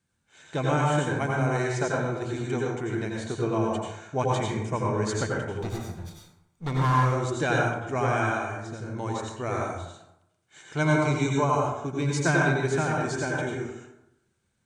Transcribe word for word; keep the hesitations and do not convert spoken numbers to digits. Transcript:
Gamache and Magmare sat under the huge oak tree next to the lodge, watching from a respectful distance. Gamaro's damp, dry eyes and moist brows. Clementine Dubois, who'd been standing beside the statue,